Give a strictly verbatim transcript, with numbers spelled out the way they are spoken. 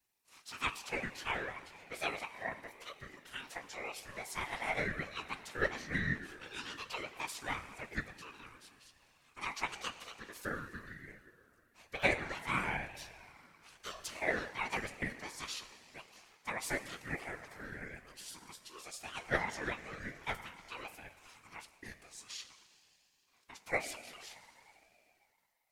Persecution.